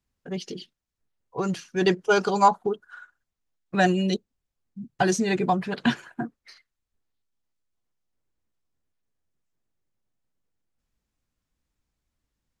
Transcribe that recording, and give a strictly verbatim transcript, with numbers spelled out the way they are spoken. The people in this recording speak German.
richtig. Und für die Bevölkerung auch gut, wenn nicht alles niedergebombt wird.